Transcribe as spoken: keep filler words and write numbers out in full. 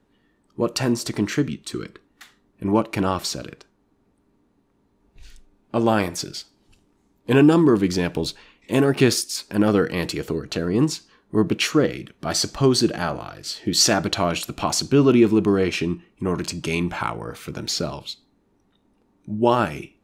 What tends to contribute to it, and what can offset it? Alliances. In a number of examples, anarchists and other anti-authoritarians were betrayed by supposed allies who sabotaged the possibility of liberation in order to gain power for themselves. Why